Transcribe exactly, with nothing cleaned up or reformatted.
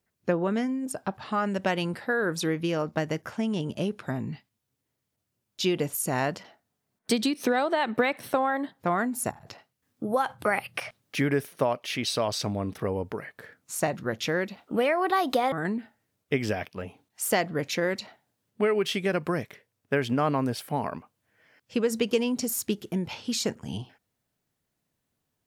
the woman's upon the budding curves revealed by the clinging apron. Judith said, "Did you throw that brick, Thorn?" Thorn said, "What brick?" Judith thought she saw someone throw a brick, said Richard. "Where would I get Thorn?" "Exactly," said Richard. "Where would she get a brick? There's none on this farm." He was beginning to speak impatiently.